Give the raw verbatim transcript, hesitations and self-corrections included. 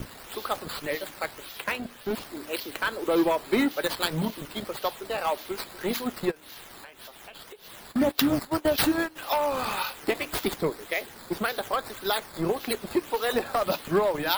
Flughafen schnell, das praktisch kein Flüchten essen kann oder überhaupt will, weil der Schleim Mund und Kiefer verstopft und der Raubfisch resultiert einfach heftig. Natur ist wunderschön, oh, der wächst dich tot, okay? Ich meine, da freut sich vielleicht die Rotlippen-Tippforelle, aber Bro, ja?